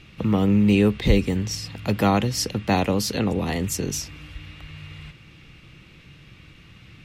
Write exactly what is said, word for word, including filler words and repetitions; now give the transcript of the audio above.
Among neo-pagans, a goddess of battles and alliances.